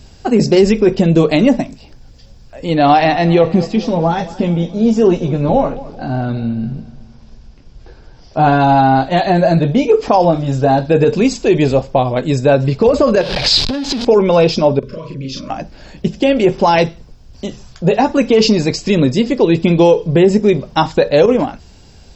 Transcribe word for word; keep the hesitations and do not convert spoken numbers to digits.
These basically can do anything, you know, and, and your constitutional rights can be easily ignored. Um, uh, and, and the bigger problem is that, that that leads to abuse of power is that because of that expensive formulation of the prohibition right, it can be applied. It, the application is extremely difficult. You can go basically after everyone.